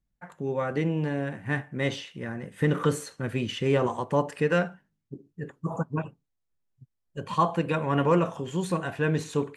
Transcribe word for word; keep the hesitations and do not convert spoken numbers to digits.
وبعدين آه، ها ماشي، يعني فين القصة؟ مفيش، هي لقطات كده. اتحط اتحط الجنب، وانا بقول لك خصوصا افلام السبكي